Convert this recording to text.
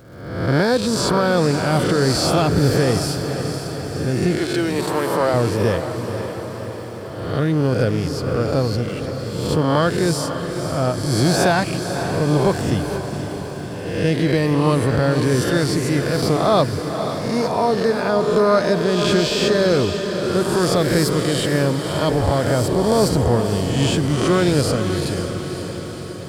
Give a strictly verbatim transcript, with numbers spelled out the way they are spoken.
Imagine smiling after a slap in the face. And think of doing it twenty-four hours a day. I don't even know what that means, but I thought it was interesting. So Marcus uh, Zusak from The Book Thief. Thank you, Bandy One, for powering today's three hundred sixty-eighth episode of the Ogden Outdoor Adventure Show. Look for us on Facebook, Instagram, Apple Podcasts, but most importantly, you should be joining us on YouTube.